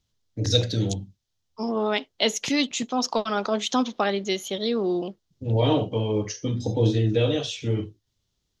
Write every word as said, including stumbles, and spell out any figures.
Exactement. Ouais, ouais. Est-ce que tu penses qu'on a encore du temps pour parler des séries ou... Ouais, on peut- tu peux me proposer une dernière si tu veux.